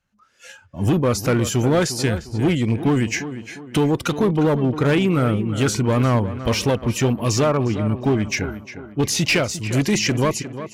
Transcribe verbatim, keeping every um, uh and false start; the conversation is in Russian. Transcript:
Вы бы остались у власти, вы, Янукович, то вот какой была бы Украина, если бы она пошла путем Азарова и Януковича? Вот сейчас, в две тысячи двадцать